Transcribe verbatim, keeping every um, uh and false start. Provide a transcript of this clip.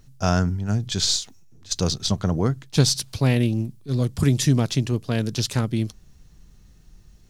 um, you know, just just doesn't. It's not going to work. Just planning, like putting too much into a plan that just can't be.